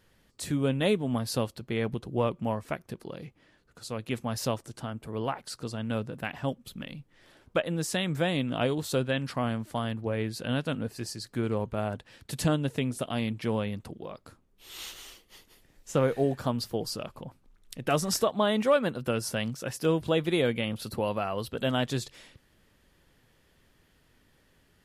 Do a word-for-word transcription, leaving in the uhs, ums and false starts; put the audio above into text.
to enable myself to be able to work more effectively, because I give myself the time to relax because I know that that helps me. But in the same vein, I also then try and find ways, and I don't know if this is good or bad, to turn the things that I enjoy into work. So it all comes full circle. It doesn't stop my enjoyment of those things. I still play video games for twelve hours, but then I just